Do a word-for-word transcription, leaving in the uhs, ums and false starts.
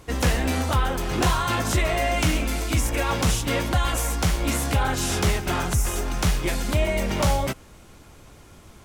Ten fal nadziei iskra buśnie w nas i zgaśnie w nas jak niebo.